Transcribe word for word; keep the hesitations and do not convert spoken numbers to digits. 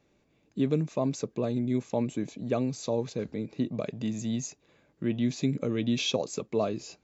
even farms supplying new forms with young sows have been hit by disease reducing already short supplies